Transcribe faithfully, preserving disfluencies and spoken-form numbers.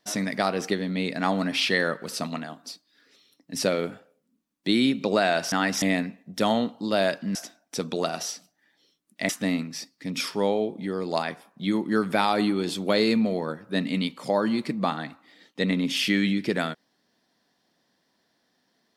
blessing that God has given me, and I want to share it with someone else. And so be blessed, nice, and don't let to bless and things control your life. You, your value is way more than any car you could buy, than any shoe you could own.